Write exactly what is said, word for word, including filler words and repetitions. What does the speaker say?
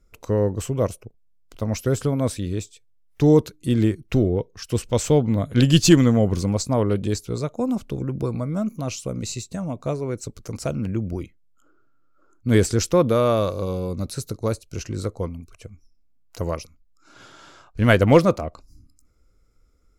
к государству. Потому что если у нас есть тот или то, что способно легитимным образом останавливать действие законов, то в любой момент наша с вами система оказывается потенциально любой. Но если что, да, э, нацисты к власти пришли законным путем. Это важно. Понимаете, можно так.